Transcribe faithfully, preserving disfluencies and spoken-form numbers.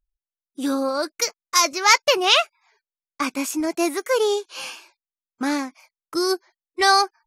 よーく味わってね。あたしの手作り。まぐろ